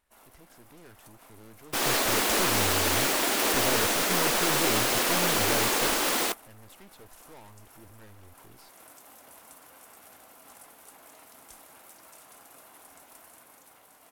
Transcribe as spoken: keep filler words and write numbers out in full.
It takes a day or two for the rejoicing to start turning overnight, so by the second or third day, the family is all set, and the streets are thronged with merrymakers.